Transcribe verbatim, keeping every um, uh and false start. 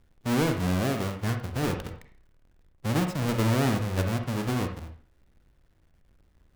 You have, however, accountability, and that's another one thing that nothing to do with them.